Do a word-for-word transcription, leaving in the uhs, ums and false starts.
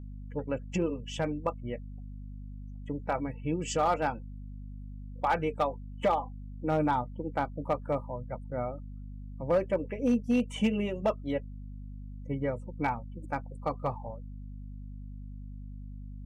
thuộc là trường sanh bất diệt. Chúng ta mới hiểu rõ rằng quả địa cầu chọn nơi nào chúng ta cũng có cơ hội gặp gỡ. Với trong cái ý chí thiêng liêng bất diệt thì giờ phút nào chúng ta cũng có cơ hội.